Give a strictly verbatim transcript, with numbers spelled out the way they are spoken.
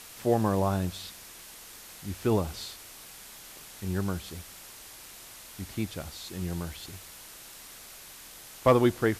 form our lives. You fill us in your mercy. You teach us in your mercy. Father, we pray for